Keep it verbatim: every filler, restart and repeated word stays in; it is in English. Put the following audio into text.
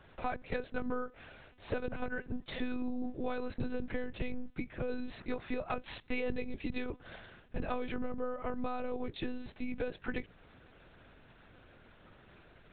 podcast number seven hundred two, Wirelessness and Parenting, because you'll feel outstanding if you do. And always remember our motto, which is the best predict